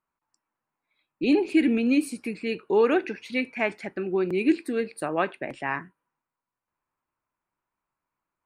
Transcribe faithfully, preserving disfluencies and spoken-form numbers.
Энэ хэр миний сэтгэлийг өөрөө ч учрыг тайлж чадамгүй нэг л зүйл зовоож байлаа.